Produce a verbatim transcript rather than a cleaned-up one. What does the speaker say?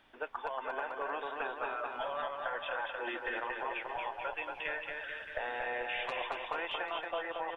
کاملا درسته و ما هم در شهرداری تهران با شما شدیم که شاخص‌های شناسایی ما